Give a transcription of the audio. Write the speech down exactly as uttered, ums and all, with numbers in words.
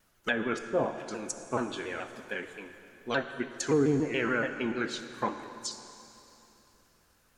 They were soft and spongy after baking, like Victorian-era English crumpets.